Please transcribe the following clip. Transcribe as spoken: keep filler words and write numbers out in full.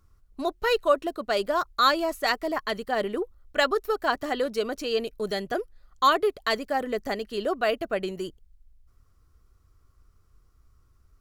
ముప్పై కోట్లకు పైగా ఆయా శాఖల అధికారులు ప్రభుత్వ ఖాతాలో జమ చేయని ఉదంతం, ఆడిట్ అధికారుల తనిఖీలో బయటపడింది.